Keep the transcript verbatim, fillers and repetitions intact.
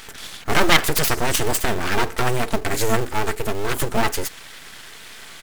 Robert Fico sa konečne dostal na adaptovanie ako prezident, ale takéto nafúkovacie